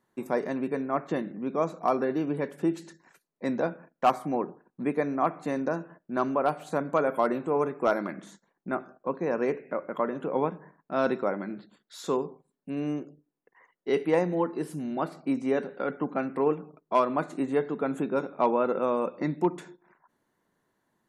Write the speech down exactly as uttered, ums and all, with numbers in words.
and we cannot change because already we had fixed in the task mode. We cannot change the number of sample according to our requirements. Now, okay, rate according to our uh, requirements. So um, A P I mode is much easier uh, to control or much easier to configure our uh, input